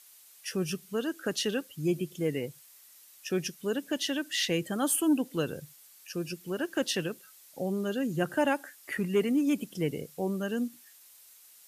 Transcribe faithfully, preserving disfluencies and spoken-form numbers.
çocukları kaçırıp yedikleri, çocukları kaçırıp şeytana sundukları, çocukları kaçırıp onları yakarak küllerini yedikleri, onların